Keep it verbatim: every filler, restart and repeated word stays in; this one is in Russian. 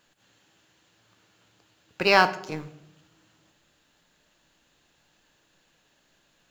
прятки